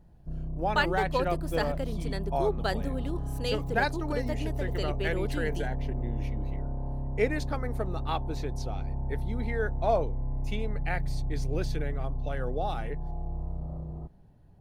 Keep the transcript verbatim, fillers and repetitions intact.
పంట కోతకు సహకరించినందుకు బంధువులు, స్నేహితులకు కృతజ్ఞతలు తెలిపే రోజు ఇది. It is coming from the opposite side. If you hear, oh, Team X is listening on player Y,